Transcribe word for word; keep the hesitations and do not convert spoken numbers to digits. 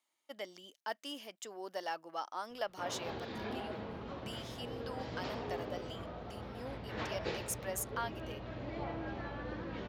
ದೇಶದಲ್ಲಿ ಅತಿ ಹೆಚ್ಚು ಓದಲಾಗುವ ಆಂಗ್ಲ ಭಾಷೆಯ ಪತ್ರಿಕೆಯು ದಿ ಹಿಂದೂ ಅನಂತರದಲ್ಲಿ ದಿ ನ್ಯೂ ಇಂಡಿಯನ್ ಎಕ್ಸ್‌ಪ್ರೆಸ್ ಆಗಿದೆ.